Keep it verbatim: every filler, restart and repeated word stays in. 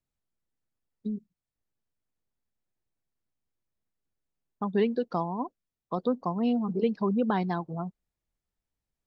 Ừ. Hoàng Thùy Linh tôi có có tôi có nghe Hoàng Thùy Linh hầu như bài nào của Hoàng.